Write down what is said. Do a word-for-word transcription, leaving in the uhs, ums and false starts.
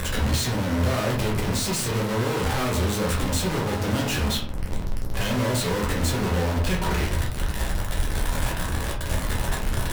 Tradicional Park consisted of a row of houses of considerable dimensions, and also of considerable antiquity.